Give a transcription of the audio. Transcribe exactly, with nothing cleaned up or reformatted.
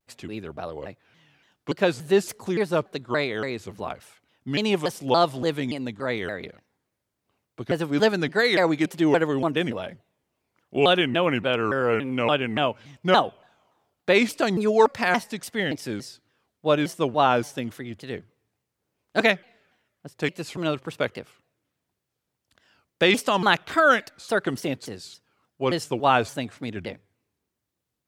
to either, by the way, because this clears up the gray areas of life. Many of us love living in the gray area, because if we live in the gray area, we get to do whatever we want anyway. Well, I didn't know any better. No, I didn't know. No. Based on your past experiences, what is the wise thing for you to do? Okay, let's take this from another perspective. Based on my current circumstances, what is the wise thing for me to do?